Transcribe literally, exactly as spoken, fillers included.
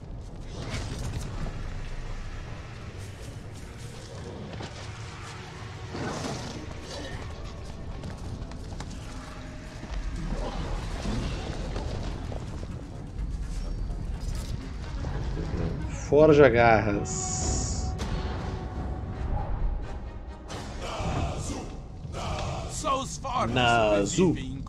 Forja garras. Nazu.